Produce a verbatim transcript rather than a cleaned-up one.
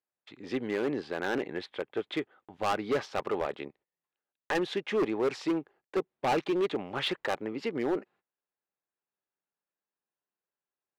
زِ میٲنۍ زنانہٕ انسٹرکٹر چھِ واریاہ صبر واجِنۍ. امہِ سۭتۍ چھُ ریورسنگ تہٕ پارکنگٕچ مشق کرنہٕ وِزِ میون